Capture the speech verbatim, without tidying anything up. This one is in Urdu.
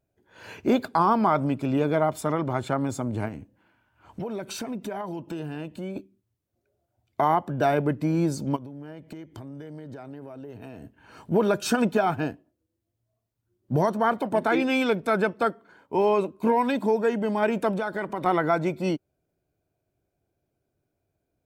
ایک عام آدمی کے لیے اگر آپ سرل بھاشا میں سمجھائیں وہ لکشن کیا ہوتے ہیں کہ آپ ڈائبٹیز مدھومیہ کے پھندے میں جانے والے ہیں، وہ لکشن کیا ہیں؟ بہت بار تو پتہ ہی نہیں لگتا، جب تک کرونک ہو گئی بیماری تب جا کر پتہ لگا جی کہ